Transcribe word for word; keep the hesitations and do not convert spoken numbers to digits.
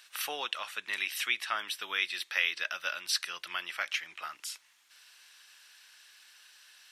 Ford offered nearly three times the wages paid at other unskilled manufacturing plants.